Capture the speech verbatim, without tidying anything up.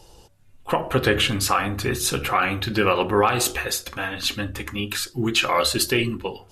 Crop protection scientists are trying to develop rice pest management techniques which are sustainable.